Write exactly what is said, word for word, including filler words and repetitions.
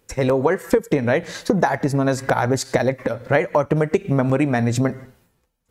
Hello World fifteen, right? So that is known as garbage collector, right? Automatic memory management